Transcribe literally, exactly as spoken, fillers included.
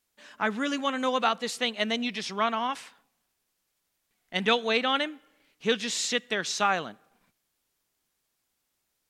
I really want to know about this thing, and then you just run off and don't wait on him, he'll just sit there silent.